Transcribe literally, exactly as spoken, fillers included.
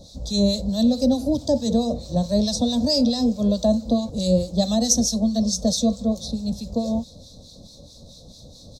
que no es lo que nos gusta, pero las reglas son las reglas y por lo tanto eh, llamar a esa segunda licitación significó